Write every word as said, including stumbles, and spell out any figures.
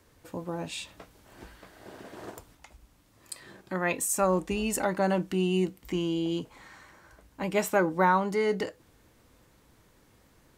full brush. All right, so these are gonna be the, I guess the rounded